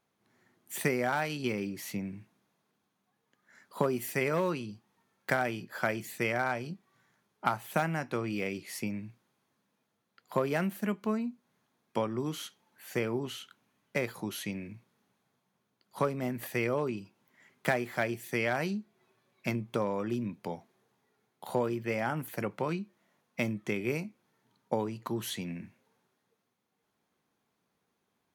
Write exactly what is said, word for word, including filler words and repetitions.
Ceaieisin. Hoitheoi kai haitheai αθάνατοieisin. Hoi άνθρωποι πολλούς θεούς έχουσιν. Hoi μεν θεoi kai haitheai εν το Ολύμπο. Hoi δε άνθρωποι εν τεγέ οικούσιν.